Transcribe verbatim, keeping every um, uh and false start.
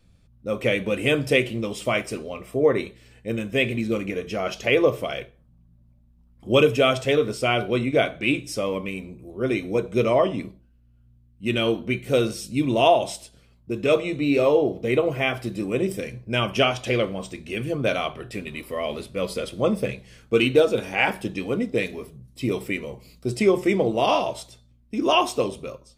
Okay, but him taking those fights at one forty and then thinking he's going to get a Josh Taylor fight. What if Josh Taylor decides, well, you got beat, so, I mean, really, what good are you? You know, because you lost. The W B O, they don't have to do anything. Now, if Josh Taylor wants to give him that opportunity for all his belts, that's one thing. But he doesn't have to do anything with Teofimo because Teofimo lost. He lost those belts.